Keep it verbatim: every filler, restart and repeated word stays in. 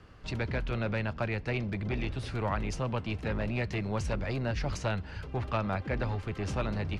اشتباكات بين قريتين بقبلي تسفر عن إصابة ثمانية وسبعين شخصا وفق ما أكده في اتصال هاتفي